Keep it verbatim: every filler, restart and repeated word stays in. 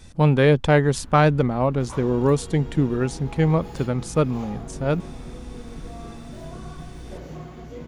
One day a tiger spied them out as they were roasting tubers and came up to them suddenly and said,